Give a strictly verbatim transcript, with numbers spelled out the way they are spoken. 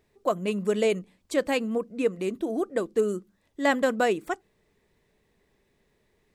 Quảng Ninh vươn lên trở thành một điểm đến thu hút đầu tư, làm đòn bẩy phát